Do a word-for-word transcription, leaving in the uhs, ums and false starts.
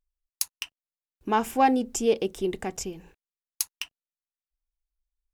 Mafua nitie e kind katin